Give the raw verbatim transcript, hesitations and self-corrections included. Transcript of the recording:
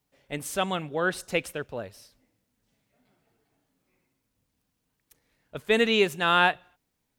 and someone worse takes their place. Affinity is not